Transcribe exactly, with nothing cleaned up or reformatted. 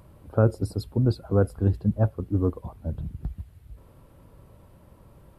Ebenfalls ist das Bundesarbeitsgericht in Erfurt übergeordnet.